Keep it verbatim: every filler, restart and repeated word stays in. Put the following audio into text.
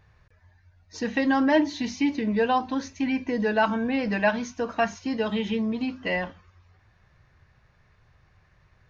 Ce phénomène suscite une violente hostilité de l'armée et de l'aristocratie d'origine militaire.